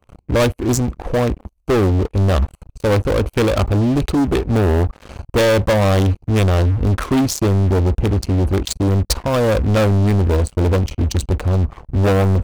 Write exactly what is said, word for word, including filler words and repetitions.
life isn't quite full enough. So I thought I'd fill it up a little bit more, thereby, you know, increasing the rapidity with which the entire known universe will eventually just become one